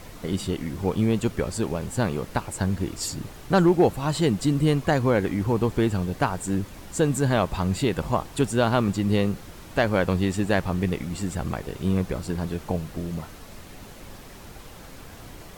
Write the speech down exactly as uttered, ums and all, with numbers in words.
一些渔获，因为就表示晚上有大餐可以吃。那如果发现今天带回来的渔获都非常的大只，甚至还有螃蟹的话，就知道他们今天带回来的东西是在旁边的鱼市场买的，因为表示它就是公估嘛。